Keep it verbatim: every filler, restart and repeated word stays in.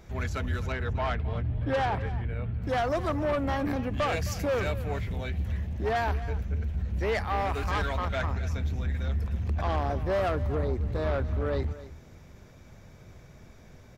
twenty some years later, buying one. Yeah. You know? Yeah, a little bit more than nine hundred bucks, yes, too. Yeah, unfortunately. Yeah. They are There's hot, air on hot, the back hot. Of it, essentially, you know? Oh, they are great. They are great.